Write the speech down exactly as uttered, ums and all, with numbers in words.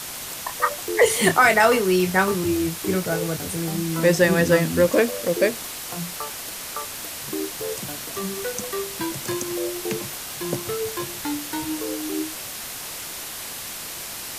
Alright, now we leave. Now we leave. We don't talk about this. We leave. Wait a second, wait a second. Real quick, real quick.